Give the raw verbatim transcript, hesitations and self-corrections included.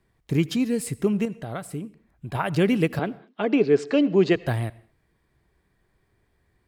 ᱛᱨᱤᱪᱤ ᱨᱮ ᱥᱤᱛᱩᱝ ᱫᱤᱱ ᱛᱟᱨᱟᱥᱤᱧ ᱫᱟᱜ ᱡᱟᱹᱲᱤ ᱞᱮᱠᱷᱟᱱ ᱟᱹᱰᱤ ᱨᱟᱹᱥᱠᱟᱹᱧ ᱵᱩᱡᱷ ᱮᱫ ᱛᱟᱦᱮᱸᱫ ᱾